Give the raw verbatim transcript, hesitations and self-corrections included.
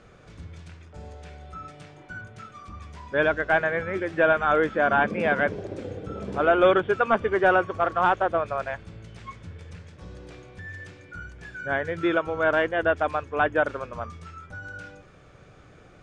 Belok ke kanan ini ke Jalan Alwi Syarani ya kan. Kalau lurus itu masih ke Jalan Soekarno-Hatta teman-teman ya. Nah ini di lampu merah ini ada taman pelajar teman-teman.